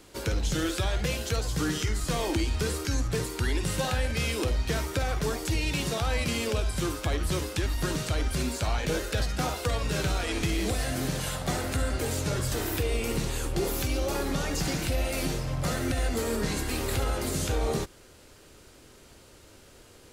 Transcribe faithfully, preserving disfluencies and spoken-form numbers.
Adventures I made just for you, so eat the scoop, it's green and slimy. Look at that, we're teeny tiny. Let's serve pipes of different types inside a desktop from the nineties. When our purpose starts to fade, we'll feel our minds decay. Our memories become so